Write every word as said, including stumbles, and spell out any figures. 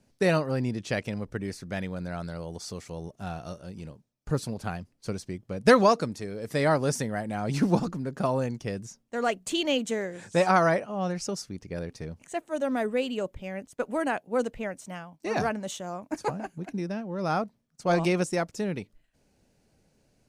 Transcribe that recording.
they don't really need to check in with producer Benny when they're on their little social, uh, uh, you know, personal time, so to speak. But they're welcome to. If they are listening right now, you're welcome to call in, kids. They're like teenagers. They are, right? Oh, they're so sweet together, too. Except for they're my radio parents, but we're not. We're the parents now. Yeah. We're running the show. That's fine. We can do that. We're allowed. That's why oh. it gave us the opportunity.